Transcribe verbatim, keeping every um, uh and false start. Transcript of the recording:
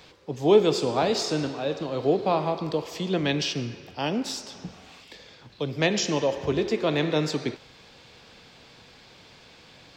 Obwohl wir so reich sind im alten Europa, haben doch viele Menschen Angst. Und Menschen oder auch Politiker nehmen dann so